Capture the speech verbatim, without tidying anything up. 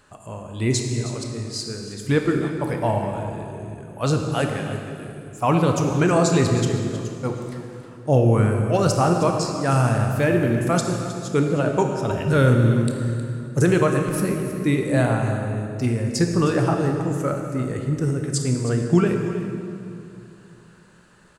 og læse mere, også læse, læse flere bøger, okay. og øh, også meget gerne faglitteratur, men også læse mere skønlitteratur. Jo. Og øh, året er startet godt. Jeg er færdig med min første skønlitterære bog. Sådan. Øhm, og den vil jeg godt anbefale. Det er, det er tæt på noget, jeg har været inde på før. Det er hende, der hedder Katrine Marie Guldager.